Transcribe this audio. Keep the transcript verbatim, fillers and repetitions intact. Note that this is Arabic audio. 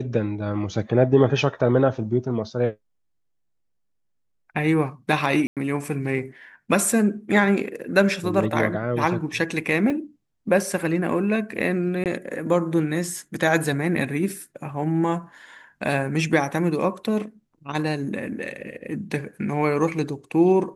جدا. ده المسكنات دي ما فيش اكتر منها في البيوت المصريه. ايوه ده حقيقي مليون في المية. بس يعني ده مش هتقدر لما يجي تعالج- وجعان تعالجه مسكن. بشكل كامل. بس خليني اقول لك ان برضو الناس بتاعت زمان الريف هم آه، مش بيعتمدوا اكتر على ال- ال- الد- ان هو يروح لدكتور